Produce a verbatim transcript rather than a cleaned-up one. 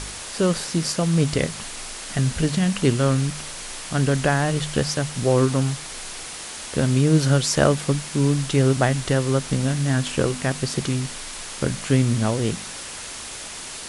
So she submitted and presently learned, under dire stress of boredom, to amuse herself a good deal by developing a natural capacity for dreaming awake.